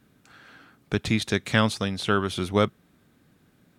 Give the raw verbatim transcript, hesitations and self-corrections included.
Baptista Counseling Services web